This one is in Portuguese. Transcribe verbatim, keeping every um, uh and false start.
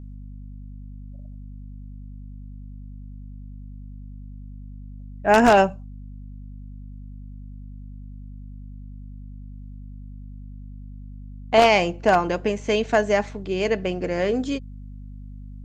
Aham. É, então, daí eu pensei em fazer a fogueira bem grande